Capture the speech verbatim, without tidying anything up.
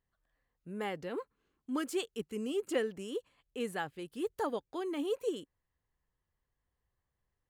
Madam, مجھے اتنی جلدی اضافے کی توقع نہیں تھی!